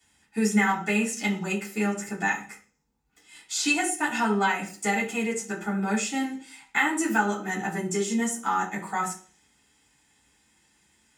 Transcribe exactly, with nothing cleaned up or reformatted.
who's now based in Wakefield, Quebec. She has spent her life dedicated to the promotion and development of Indigenous art across